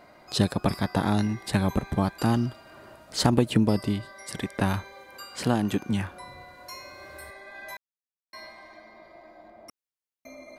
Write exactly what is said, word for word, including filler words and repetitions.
jaga perkataan, jaga perbuatan. Sampai jumpa di cerita selanjutnya.